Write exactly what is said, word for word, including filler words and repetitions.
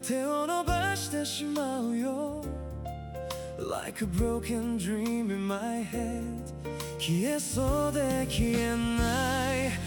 手を伸ばしてしまうよ Like a broken dream in my head 消えそうで消えない